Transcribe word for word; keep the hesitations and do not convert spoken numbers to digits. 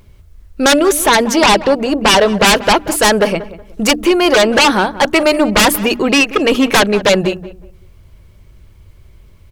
ਮੈਨੂੰ ਸਾਂਝੇ ਆਟੋ ਦੀ ਬਾਰੰਬਾਰਤਾ ਪਸੰਦ ਹੈ ਜਿੱਥੇ ਮੈਂ ਰਹਿੰਦਾ ਹਾਂ ਅਤੇ ਮੈਨੂੰ ਬੱਸ ਦੀ ਉਡੀਕ ਨਹੀਂ ਕਰਨੀ ਪੈਂਦੀ।